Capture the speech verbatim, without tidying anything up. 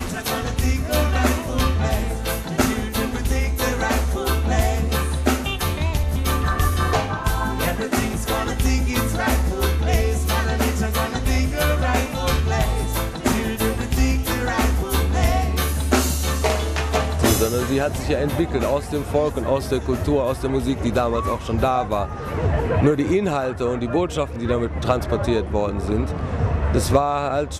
They're gonna take the rightful place. The children will take the rightful place. Everything's gonna take its rightful place. Mother Nature gonna take her rightful place. The children will take the rightful place. Sondern sie hat sich ja entwickelt aus dem Volk und aus der Kultur, aus der Musik, die damals auch schon da war. Nur die Inhalte und die Botschaften, die damit transportiert worden sind, das war halt